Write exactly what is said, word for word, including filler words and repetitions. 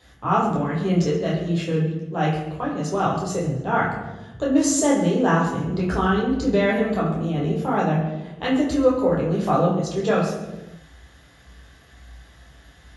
Osborne hinted that he should like quite as well to sit in the dark, but Miss Sedley, laughing, declined to bear him company any farther, and the two accordingly followed Mister Joseph.